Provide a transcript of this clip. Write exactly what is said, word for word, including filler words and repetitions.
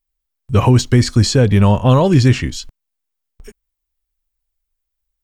the host basically said, you know, on all these issues,